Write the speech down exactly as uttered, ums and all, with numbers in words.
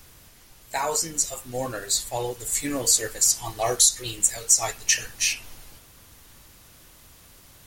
Thousands of mourners followed the funeral service on large screens outside the church.